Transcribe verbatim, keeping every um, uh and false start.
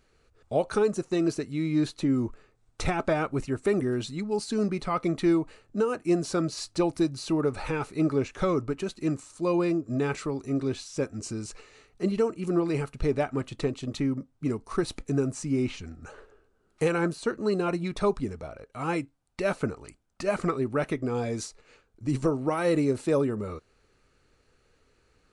All kinds of things that you used to tap at with your fingers, you will soon be talking to, not in some stilted sort of half-English code, but just in flowing, natural English sentences. And you don't even really have to pay that much attention to, you know, crisp enunciation. And I'm certainly not a utopian about it. I definitely, definitely recognize the variety of failure modes.